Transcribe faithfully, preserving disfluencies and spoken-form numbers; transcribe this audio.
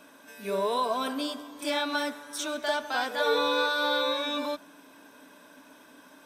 यो नित्यमच्युतपदाम्बु